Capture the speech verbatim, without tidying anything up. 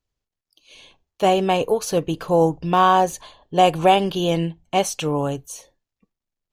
They may also be called Mars-Lagrangian asteroids.